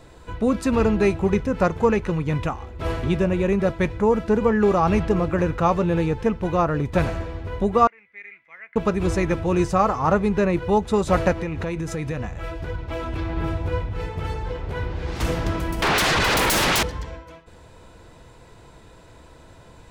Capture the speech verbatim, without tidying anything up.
பூச்சி மருந்தை குடித்து தற்கொலைக்கு முயன்றார். இதனை அறிந்த பெற்றோர் திருவள்ளூர் அனைத்து மகளிர் காவல் நிலையத்தில் புகார் அளித்தனர். புகாரின் பேரில் வழக்கு பதிவு செய்த போலீசார் அரவிந்தனை போக்சோ சட்டத்தில் கைது செய்தனர்.